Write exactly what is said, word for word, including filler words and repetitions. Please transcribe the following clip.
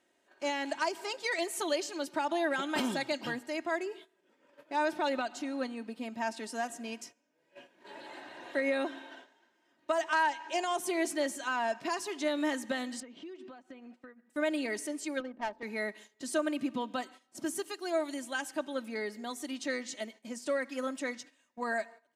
And I think your installation was probably around my second birthday party. Yeah, I was probably about two when you became pastor, so that's neat for you. But uh, in all seriousness, uh, Pastor Jim has been just a huge blessing for, for many years, since you were lead pastor here, to so many people. But specifically over these last couple of years, Mill City Church and historic Elam Church were